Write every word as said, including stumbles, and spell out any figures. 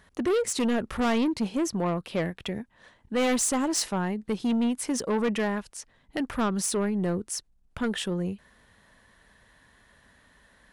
The banks do not pry into his moral character. They are satisfied that he meets his overdrafts and promissory notes punctually.